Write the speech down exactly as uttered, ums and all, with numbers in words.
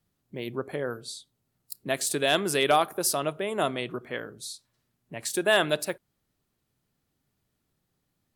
made repairs. Next to them, Zadok the son of Baana made repairs. Next to them, the Te-